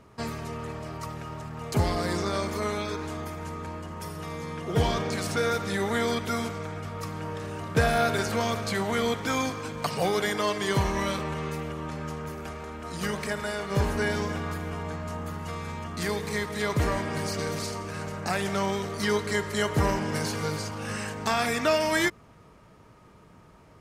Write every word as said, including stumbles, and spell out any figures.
Twice I've heard what you said you will do. That is what you will do. I'm holding on your word. You can never fail. You keep your promises. I know you keep your promises. I know you.